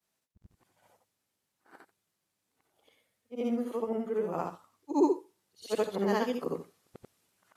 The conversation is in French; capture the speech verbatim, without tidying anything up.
Et nous ferons pleuvoir, ou sur ton haricot.